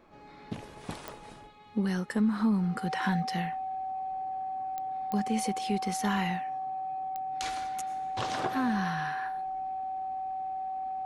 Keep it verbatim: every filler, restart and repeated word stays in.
Welcome home, good hunter. What is it you desire? Ah.